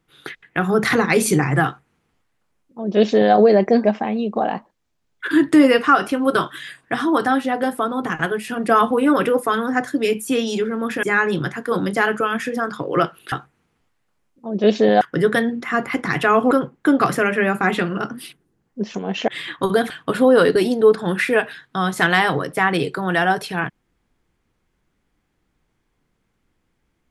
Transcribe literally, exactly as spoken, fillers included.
然后他俩一起来的。我就是为了跟个翻译过来。对对，怕我听不懂。然后我当时还跟房东打了个声招呼，因为我这个房东他特别介意，就是陌生人家里嘛，他给我们家都装上摄像头了。我就是我就跟他他打招呼，更更搞笑的事要发生了。什么事？我跟我说我有一个印度同事，嗯、呃，想来我家里跟我聊聊天儿。